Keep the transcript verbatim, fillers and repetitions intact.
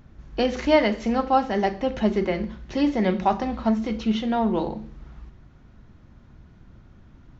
it's clear that Singapore's elected President plays an important constitutional role